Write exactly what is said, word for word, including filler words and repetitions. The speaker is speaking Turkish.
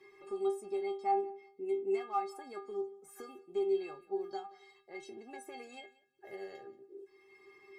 yapılması gereken ne varsa yapılsın deniliyor burada. Şimdi meseleyi